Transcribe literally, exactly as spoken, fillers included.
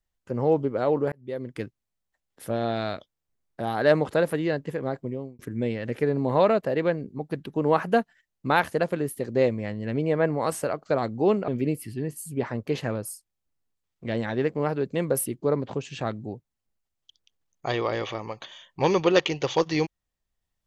كان هو بيبقى اول واحد بيعمل كده. فالعقليه المختلفه دي انا اتفق معاك مليون في الميه، لكن المهاره تقريبا ممكن تكون واحده مع اختلاف الاستخدام. يعني لامين يامال مؤثر اكتر على الجون من فينيسيوس. فينيسيوس بيحنكشها بس، يعني يعدي من واحد واتنين بس الكوره ما تخشش على الجون. ايوه ايوه فاهمك. المهم بقول لك انت فاضي يوم